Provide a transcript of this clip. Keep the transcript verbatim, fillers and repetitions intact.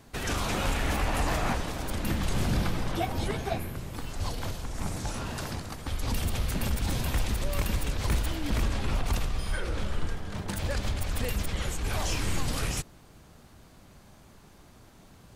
Get through this.